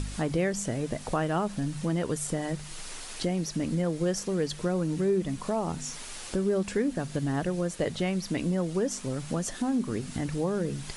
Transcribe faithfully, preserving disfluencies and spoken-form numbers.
I dare say that quite often, when it was said, "James McNeill Whistler is growing rude and cross," the real truth of the matter was that James McNeill Whistler was hungry and worried.